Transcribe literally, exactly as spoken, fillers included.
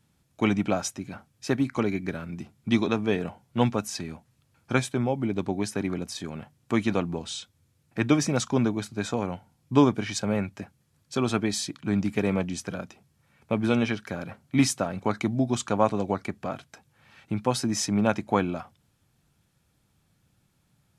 Quelle di plastica, sia piccole che grandi. Dico davvero, non pazzeo. Resto immobile dopo questa rivelazione. Poi chiedo al boss: e dove si nasconde questo tesoro? Dove precisamente? Se lo sapessi, lo indicherei ai magistrati. Ma bisogna cercare. Lì sta, in qualche buco scavato da qualche parte. In posti disseminati qua e là.